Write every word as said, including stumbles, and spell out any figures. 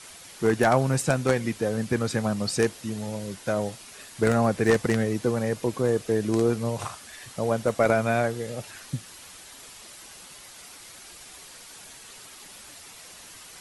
Pero ya uno estando en literalmente, no sé, mano, séptimo, octavo, ver una materia de primerito con ese poco de peludos, no, no aguanta para nada, weón.